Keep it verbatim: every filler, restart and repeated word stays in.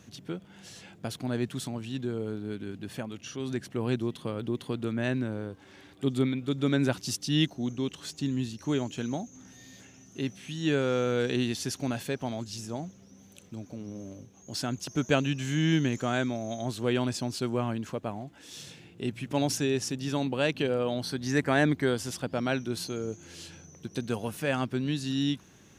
un petit peu, parce qu'on avait tous envie de, de, de faire d'autres choses, d'explorer d'autres, d'autres domaines, euh, d'autres domaines, d'autres domaines artistiques ou d'autres styles musicaux éventuellement. Et puis, euh, et c'est ce qu'on a fait pendant dix ans. Donc on, on s'est un petit peu perdu de vue, mais quand même en, en se voyant, en essayant de se voir une fois par an. Et puis pendant ces, ces dix ans de break, euh, on se disait quand même que ce serait pas mal de, se, de peut-être de refaire un peu de musique.